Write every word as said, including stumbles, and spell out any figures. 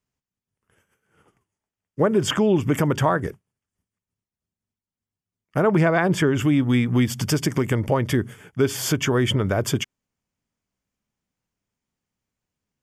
When did schools become a target? I know we have answers. We we we statistically can point to this situation and that situation.